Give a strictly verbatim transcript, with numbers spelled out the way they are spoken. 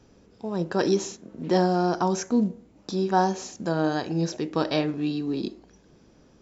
oh my God it's the our school give us the newspaper every week